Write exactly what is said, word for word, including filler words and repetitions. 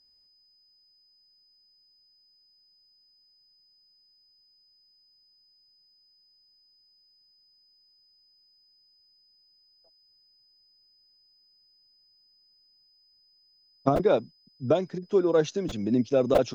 Kanka ben kripto ile uğraştığım için benimkiler daha çok